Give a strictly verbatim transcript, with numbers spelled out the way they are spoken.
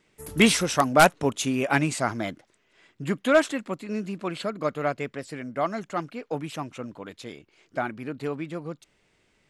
বিশ্ব সংবাদ পড়ছি আনিস আহমেদ। যুক্তরাষ্ট্রের প্রতিনিধি পরিষদ গতরাতে প্রেসিডেন্ট ডোনাল্ড ট্রাম্পকে অভিশংসন করেছে। তার বিরুদ্ধে অভিযোগ হচ্ছে